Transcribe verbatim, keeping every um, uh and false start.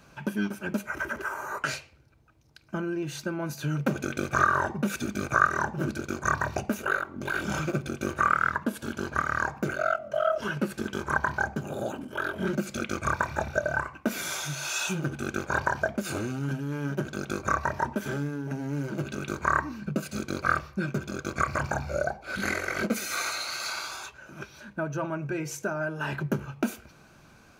Unleash the monster. Now drum and bass style like